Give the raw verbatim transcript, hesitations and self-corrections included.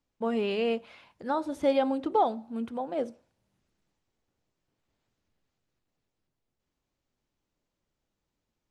morrer. Nossa, seria muito bom, muito bom mesmo.